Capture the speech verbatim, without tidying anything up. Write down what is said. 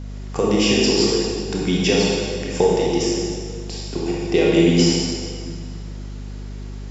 conditions also to be just before they decide to have their babies.